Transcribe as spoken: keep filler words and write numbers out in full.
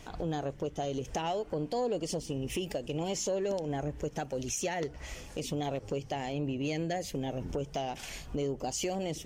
una respuesta del Estado, con todo lo que eso significa, que no es solo una respuesta policial, es una respuesta en vivienda, es una respuesta de educación, es